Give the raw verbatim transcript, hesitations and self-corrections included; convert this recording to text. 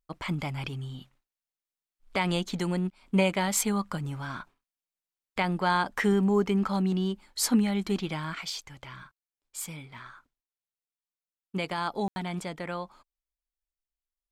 판단하리니 땅의 기둥은 내가 세웠거니와 땅과 그 모든 거민이 소멸되리라 하시도다. 셀라. 내가 오만한 자더러